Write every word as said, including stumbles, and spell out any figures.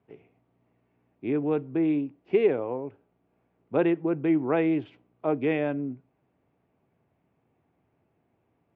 It would be killed, but it would be raised again